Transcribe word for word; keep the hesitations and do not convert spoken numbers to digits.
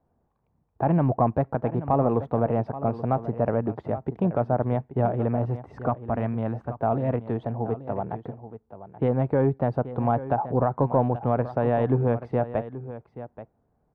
Tarinan mukaan Pekka teki palvelustoveriensa kanssa natsitervehdyksiä pitkin kasarmia ja ilmeisesti skapparien mielestä tämä oli erityisen huvittava näky. Lienekö yhteen sattuma, että ura kokoomusnuorissa jäi lyhyeksi ja Pekka